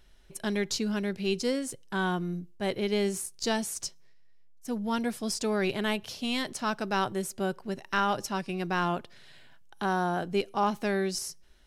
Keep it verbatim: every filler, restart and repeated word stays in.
It's under two hundred pages, um, but it is just, it's a wonderful story. And I can't talk about this book without talking about uh, the author's